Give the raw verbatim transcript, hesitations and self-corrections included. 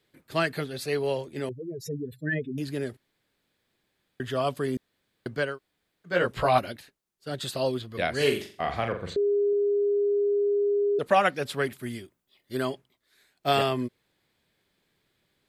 client comes and say, well, you know, we're going to send you to Frank and he's going to your job for you a better, a better product. It's not just always about yes, rate. A hundred percent. The product that's right for you, you know? Um,